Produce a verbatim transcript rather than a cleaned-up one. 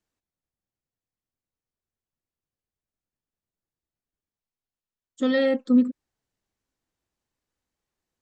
আসলে তুমি